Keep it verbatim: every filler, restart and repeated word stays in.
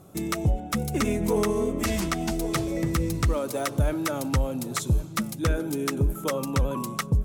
It go be. Brother, time now money, so let me look for money.